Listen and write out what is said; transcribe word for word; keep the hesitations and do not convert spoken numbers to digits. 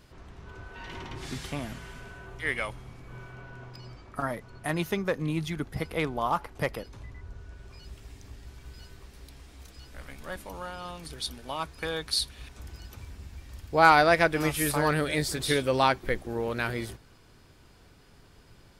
We can. Here you go. Alright, anything that needs you to pick a lock, pick it. Having rifle rounds, there's some lock picks. Wow, I like how Demetrius is the one who instituted the lockpick rule. Now he's